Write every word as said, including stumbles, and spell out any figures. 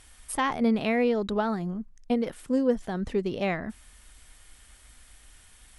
sat in an aerial dwelling, and it flew with them through the air.